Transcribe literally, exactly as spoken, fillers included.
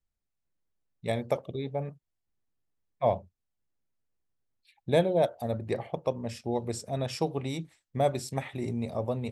يعني تقريبا. اه. لا لا لا، أنا بدي أحطها بمشروع، بس أنا شغلي ما بسمح لي إني أظني